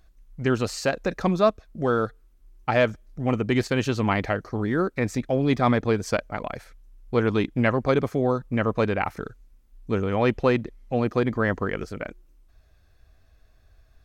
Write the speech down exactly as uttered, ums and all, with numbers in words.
there's a set that comes up where I have one of the biggest finishes of my entire career, and it's the only time I play the set in my life. Literally never played it before, never played it after. Literally only played only played a Grand Prix of this event.